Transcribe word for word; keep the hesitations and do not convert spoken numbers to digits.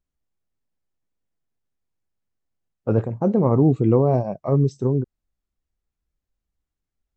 فده كان حد معروف اللي هو ارمسترونج.